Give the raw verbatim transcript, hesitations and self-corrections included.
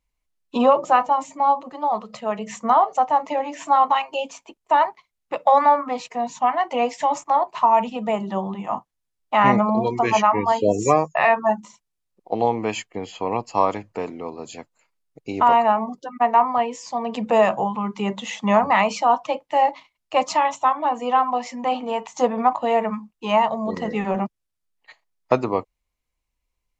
Yok, zaten sınav bugün oldu, teorik sınav. Zaten teorik sınavdan geçtikten bir on on beş gün sonra direksiyon sınavı tarihi belli oluyor. Hı, Yani on on beş muhtemelen gün Mayıs. sonra Evet, on on beş gün sonra tarih belli olacak. İyi bakalım. aynen, muhtemelen Mayıs sonu gibi olur diye düşünüyorum. Yani inşallah tek de geçersem Haziran başında ehliyeti cebime koyarım diye umut Hı. ediyorum. Hadi bak.